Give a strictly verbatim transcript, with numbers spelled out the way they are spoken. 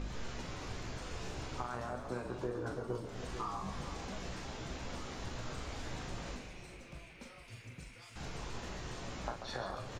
हाँ यार तो तेरे घर तो हाँ अच्छा